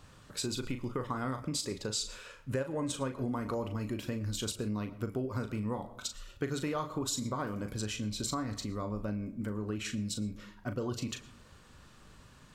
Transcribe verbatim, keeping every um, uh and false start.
is the people who are higher up in status. They're the ones who are like, oh my god, my good thing has just been like, the boat has been rocked. Because they are coasting by on their position in society rather than their relations and ability to